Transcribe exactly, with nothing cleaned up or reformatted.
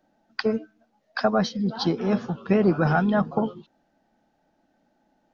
ke k'abashyigikiye f p r bahamya ko